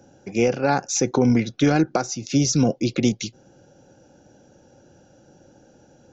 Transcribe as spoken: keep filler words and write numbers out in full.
La guerra se convirtió al pacifismo y criticó